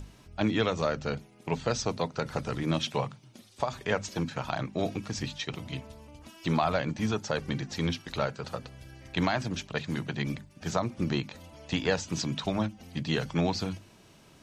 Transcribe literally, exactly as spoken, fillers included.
An ihrer Seite Professor Doktor Katharina Stork, Fachärztin für H N O und Gesichtschirurgie, die Maler in dieser Zeit medizinisch begleitet hat. Gemeinsam sprechen wir über den gesamten Weg, die ersten Symptome, die Diagnose